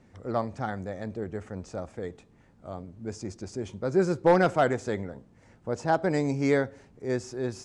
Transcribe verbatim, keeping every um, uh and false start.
a long time. They enter different cell fate um, with these decisions. But this is bona fide signaling. What's happening here is, is